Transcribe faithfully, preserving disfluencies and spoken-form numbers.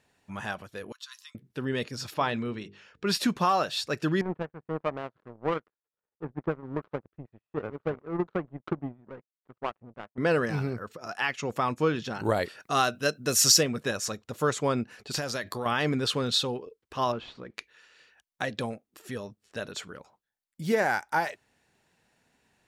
I have with it, which I think the remake is a fine movie, but it's too polished. Like the reason Texas Chainsaw Massacre works is because it looks like a piece of shit. It looks like it looks like you could be like just watching a documentary mm-hmm. on it or uh, actual found footage on it. Right. Uh, that that's the same with this. Like the first one just has that grime, and this one is so polished. Like I don't feel that it's real. Yeah, I.